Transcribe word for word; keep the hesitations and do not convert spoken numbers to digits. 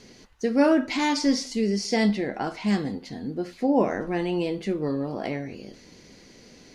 The road passes through the center of Hammonton before running into rural areas.